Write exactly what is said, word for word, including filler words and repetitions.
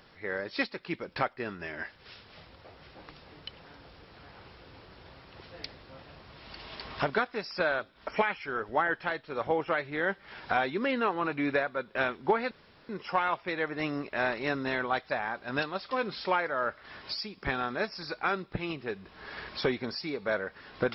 here. It's just to keep it tucked in there. I've got this uh, flasher wire tied to the hose right here. Uh, you may not want to do that, but uh, go ahead and trial fit everything uh, in there like that. And then let's go ahead and slide our seat pan on. This is unpainted, so you can see it better. But